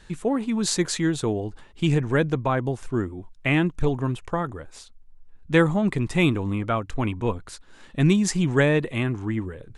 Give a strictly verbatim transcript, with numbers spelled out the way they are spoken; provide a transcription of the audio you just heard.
Before he was six years old, he had read the Bible through and Pilgrim's Progress. Their home contained only about twenty books, and these he read and reread.